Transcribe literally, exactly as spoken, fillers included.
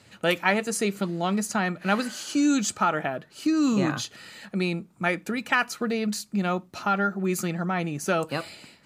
Like, I have to say, for the longest time, and I was a huge Potterhead. Huge. Yeah. I mean, my three cats were named, you know, Potter, Weasley, and Hermione. So yep.